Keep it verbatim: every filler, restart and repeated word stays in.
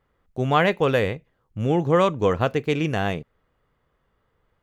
কুমাৰে কলে মোৰ ঘৰত গঢ়া টেকেলি নাই